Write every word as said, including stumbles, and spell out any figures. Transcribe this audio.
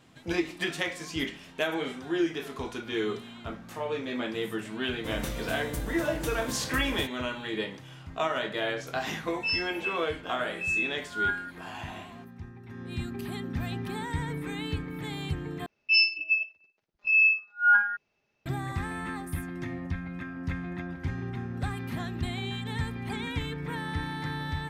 The, the text is huge. That was really difficult to do. I probably made my neighbors really mad because I realized that I'm screaming when I'm reading. Alright guys, I hope you enjoyed. Alright, see you next week. Bye. You can break everything. Like I'm made of paper.